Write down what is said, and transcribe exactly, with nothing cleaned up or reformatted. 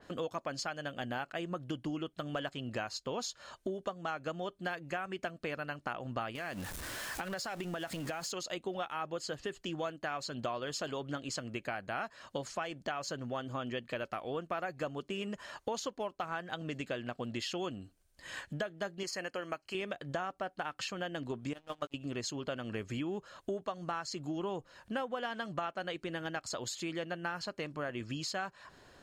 o kapansanan ng anak ay magdudulot ng malaking gastos upang magamot na gamit ang pera ng taong bayan. Ang nasabing malaking gastos ay kung aabot sa fifty-one thousand dollars sa loob ng isang dekada o five thousand one hundred kada taon para gamutin o suportahan ang medikal na kondisyon. Dagdag ni Senator McKim, dapat na aksyonan ng gobyerno ang magiging resulta ng review upang masiguro na wala ng bata na ipinanganak sa Australia na nasa temporary visa